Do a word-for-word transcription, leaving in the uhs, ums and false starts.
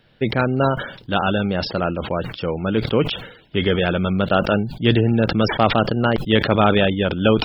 አፍሪካና ለዓለም ያስተላለፏቸው መልእክቶች የገበያ ለመመጣጠን የድህነት መስፋፋትና የከባቢ አየር ለውጥ